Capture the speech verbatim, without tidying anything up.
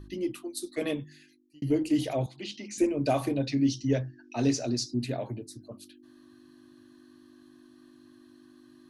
Dinge tun zu können, die wirklich auch wichtig sind und dafür natürlich dir alles, alles Gute auch in der Zukunft.